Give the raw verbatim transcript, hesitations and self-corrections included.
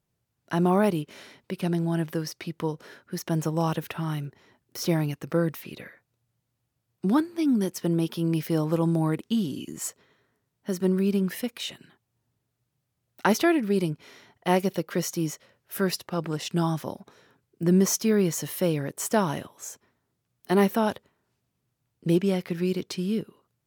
I'm already becoming one of those people who spends a lot of time staring at the bird feeder. One thing that's been making me feel a little more at ease has been reading fiction. I started reading Agatha Christie's first published novel, The Mysterious Affair at Styles, and I thought, maybe I could read it to you.